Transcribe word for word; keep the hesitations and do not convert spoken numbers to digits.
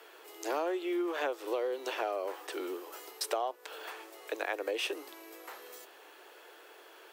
Now you have learned how to stop an animation.